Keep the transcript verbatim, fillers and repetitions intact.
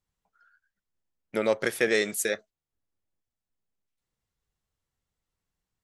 Non ho preferenze.